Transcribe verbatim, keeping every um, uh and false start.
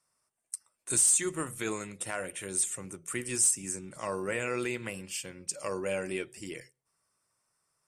The supervillain characters from the previous season are rarely mentioned or rarely appear.